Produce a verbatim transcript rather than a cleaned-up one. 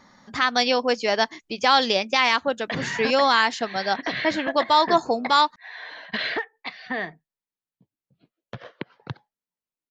他们又会觉得比较廉价呀，或者不实用啊什么的。但是如果包个红包，